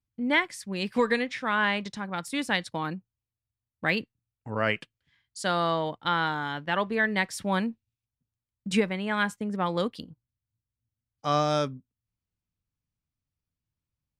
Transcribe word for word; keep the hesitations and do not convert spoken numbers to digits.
next week, we're going to try to talk about Suicide Squad, right? Right. So uh, that'll be our next one. Do you have any last things about Loki? Uh,